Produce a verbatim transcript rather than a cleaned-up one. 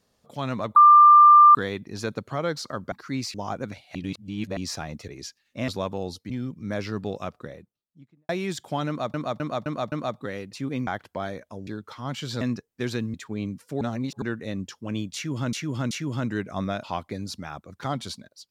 quantum upgrade is that the products are increasing a lot of heavy scientists and levels new measurable upgrade. You can now use quantum up, up, up, up, up, up, upgrade to impact by a your consciousness. And there's a between four hundred and twenty-two hundred on the Hawkins map of consciousness.